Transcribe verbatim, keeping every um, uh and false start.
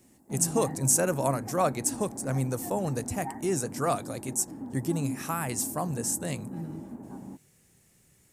it's hooked. Instead of on a drug, it's hooked. I mean, the phone, the tech is a drug. Like, it's, you're getting highs from this thing.